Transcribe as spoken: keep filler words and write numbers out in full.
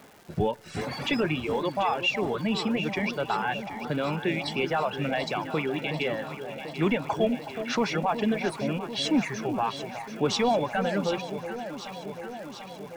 不，这个理由的话，是我内心的一个真实的答案。可能对于企业家老师们来讲，会有一点点，有点空。说实话，真的是从兴趣出发。我希望我干的任何。